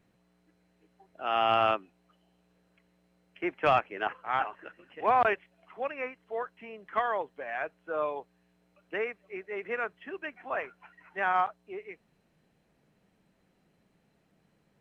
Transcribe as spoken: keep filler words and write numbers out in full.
Um, keep talking. Uh, okay. Well, it's twenty-eight fourteen Carlsbad, so they've they've hit on two big plays. Now, if